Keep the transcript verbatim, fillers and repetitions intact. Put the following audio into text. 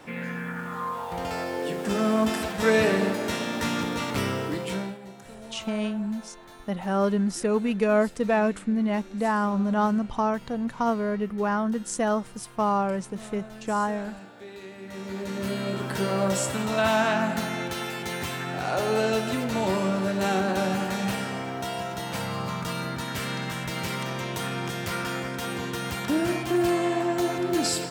Chains that held him so begirt about from the neck down that on the part uncovered it wound itself as far as the fifth gyre. Across the line, I love you more than I.